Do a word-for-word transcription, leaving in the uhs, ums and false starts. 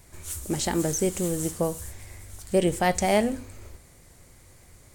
Mashamba zetu ziko very fertile.